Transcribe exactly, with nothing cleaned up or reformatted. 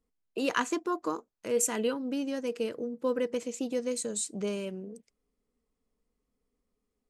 Y hace poco eh, salió un vídeo de que un pobre pececillo de esos de,